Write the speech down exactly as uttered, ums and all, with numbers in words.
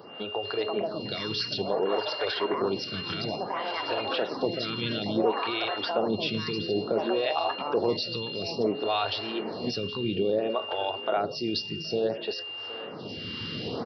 konkrétní kauz, třeba u Evropského soudu pro lidská práva. Ten často právě na výroky ústavních činitelů poukazuje a i tohle vlastně vytváří celkový dojem o práci justice v České.